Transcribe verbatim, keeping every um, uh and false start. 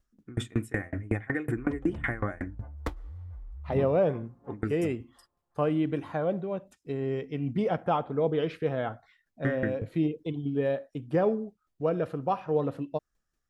مش إنسان، هي الحاجة اللي في دماغي دي حيوان. حيوان، بالظبط. اوكي. طيب الحيوان دوت آه، البيئة بتاعته اللي هو بيعيش فيها يعني آه، في ال- الجو، ولا في البحر، ولا في الأرض؟